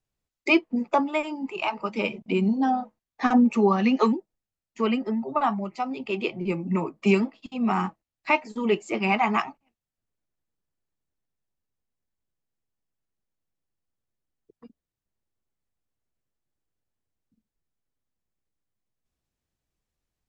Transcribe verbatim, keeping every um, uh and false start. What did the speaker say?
Tip tâm linh thì em có thể đến ờ, thăm chùa Linh Ứng. Chùa Linh Ứng cũng là một trong những cái địa điểm nổi tiếng khi mà khách du lịch sẽ ghé Đà Nẵng.